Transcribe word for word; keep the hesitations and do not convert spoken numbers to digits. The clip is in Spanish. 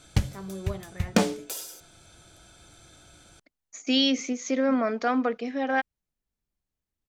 está muy buena realmente. Sí, sí sirve un montón porque es verdad